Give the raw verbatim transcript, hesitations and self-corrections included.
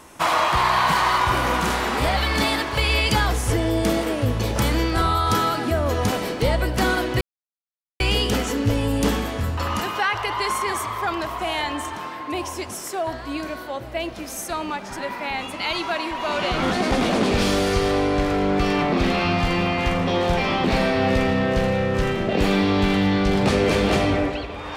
Makes it so beautiful. Thank you so much to the fans and anybody who voted.